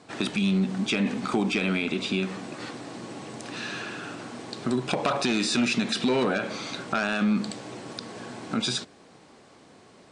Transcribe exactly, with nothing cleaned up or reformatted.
has been gen code generated here. If we pop back to Solution Explorer, um, I'm just